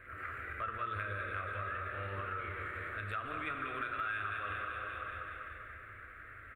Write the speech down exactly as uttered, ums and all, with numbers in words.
परवल है यहाँ पर और जामुन भी हम लोगों ने कराए हैं यहाँ पर।